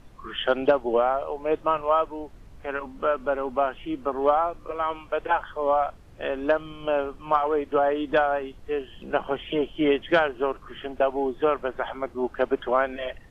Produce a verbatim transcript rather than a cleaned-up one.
کوشەندە بووە ئومێدمان وا بوو بەرەوباشی بڕوا بەڵام بەداخەوە لەم ماوەی دواییدا نەخۆشیەکی ئێجگار زۆر کوشندە بوو زۆر بە زەحمەت بوو کە بتوانێت